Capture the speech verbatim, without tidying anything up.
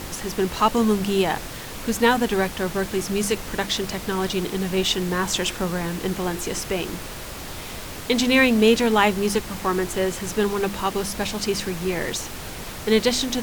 has been Pablo Munguia, who's now the director of Berklee's Music Production Technology and Innovation Master's Program in Valencia, Spain. Engineering major live music performances has been one of Pablo's specialties for years. In addition to